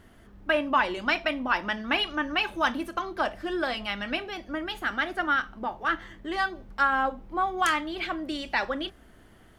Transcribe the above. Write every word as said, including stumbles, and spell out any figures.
เป็นบ่อยหรือไม่เป็นบ่อยมันไม่มันไม่ควรที่จะต้องเกิดขึ้นเลยไงมันไม่เป็นมันไม่สามารถที่จะมาบอกว่าเรื่องเอ่อเมื่อวานนี้ทำดีแต่วันนี้